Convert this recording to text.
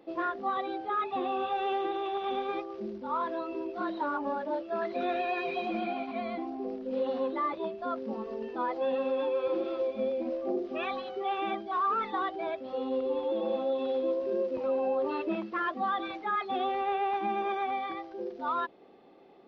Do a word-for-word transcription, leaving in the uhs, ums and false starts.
সাগরে জলে তরঙ্গ লহর তোলে লালিত কুন্তলে খেলিতে জল দেবী সাগরে জলে